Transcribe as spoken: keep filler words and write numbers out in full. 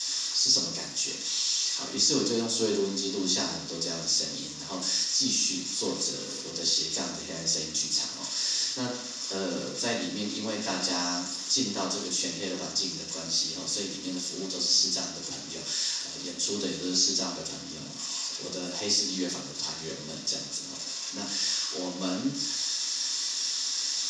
是什么感觉？好，于是我就用数位录音机录下很多这样的声音，然后继续做着我的斜杠的黑暗声音剧场哦。那呃，在里面因为大家进到这个全黑的环境的关系哦，所以里面的服务都是视障的朋友，呃，演出的也都是视障的朋友，我的黑势力乐坊的团员们这样子哦。那我们